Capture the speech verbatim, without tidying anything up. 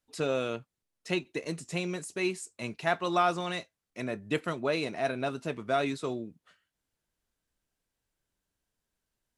to take the entertainment space and capitalize on it in a different way and add another type of value. So